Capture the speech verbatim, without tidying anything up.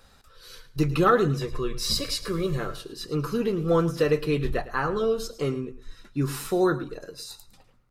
The gardens include six greenhouses, including ones dedicated to aloes and euphorbias.